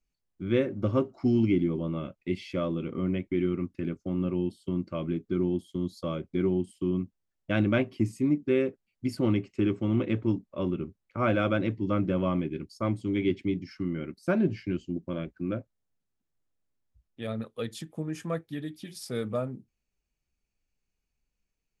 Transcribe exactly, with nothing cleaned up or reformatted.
ve daha cool geliyor bana eşyaları. Örnek veriyorum, telefonlar olsun, tabletler olsun, saatleri olsun. Yani ben kesinlikle bir sonraki telefonumu Apple alırım. Hala ben Apple'dan devam ederim. Samsung'a geçmeyi düşünmüyorum. Sen ne düşünüyorsun bu konu hakkında? Yani açık konuşmak gerekirse ben